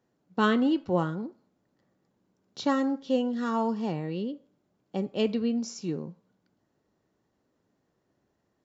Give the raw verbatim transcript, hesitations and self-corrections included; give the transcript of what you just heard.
Bani Buang, Chan Keng Howe Harry, and Edwin Siew.